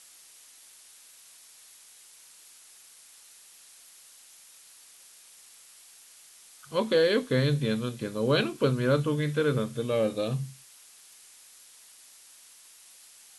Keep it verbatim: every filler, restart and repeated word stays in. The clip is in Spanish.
Ok, ok, entiendo, entiendo. Bueno, pues mira tú qué interesante, la verdad.